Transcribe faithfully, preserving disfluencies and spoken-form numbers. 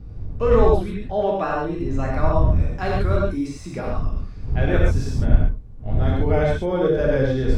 Aujourd'hui, on va parler des accords alcool et cigares. Avertissement. On n'encourage pas le tabagisme.